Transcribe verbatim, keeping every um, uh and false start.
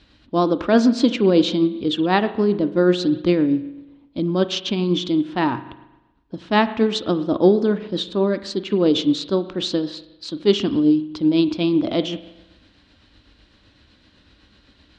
While the present situation is radically diverse in theory and much changed in fact, the factors of the older historic situation still persist sufficiently to maintain the edu-